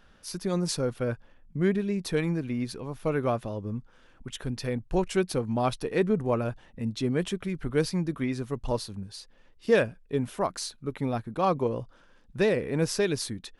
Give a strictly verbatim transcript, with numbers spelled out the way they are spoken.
sitting on the sofa, moodily turning the leaves of a photograph album, which contained portraits of Master Edward Waller in geometrically progressing degrees of repulsiveness. Here, in frocks, looking like a gargoyle. There, in a sailor suit,